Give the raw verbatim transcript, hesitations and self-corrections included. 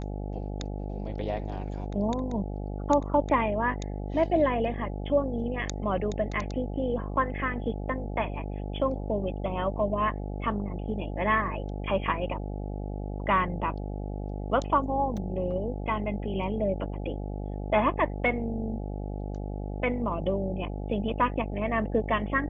ผมคงไม่ไปแย่งงานครับ โอ้เข้าเข้าใจว่าไม่เป็นไรเลยค่ะช่วงนี้เนี่ยหมอดูเป็นอาชีพที่ค่อนข้างฮิตตั้งแต่ช่วงโควิดแล้วเพราะว่าทำงานที่ไหนก็ได้คล้ายๆกับการแบบ work from home หรือการเป็น freelance เลยปกติแต่ถ้าเกิดเป็นเป็นหมอดูเนี่ยสิ่งที่ตั๊กอยากแนะนำคือการสร้าง